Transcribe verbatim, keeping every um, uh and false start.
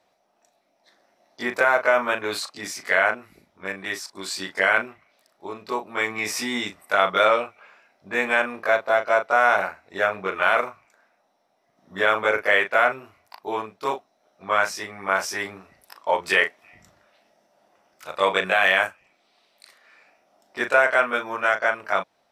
Kita akan mendiskusikan, mendiskusikan untuk mengisi tabel dengan kata-kata yang benar yang berkaitan untuk masing-masing objek atau benda ya. Kita akan menggunakan